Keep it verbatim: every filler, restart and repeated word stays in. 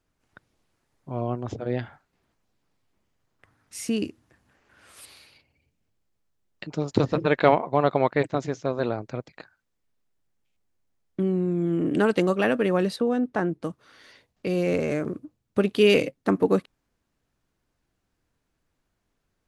Oh, no sabía. Sí, Entonces tú estás cerca, bueno, ¿como qué distancia estás de la Antártica? mm, no lo tengo claro, pero igual le suben tanto. Eh, Porque tampoco es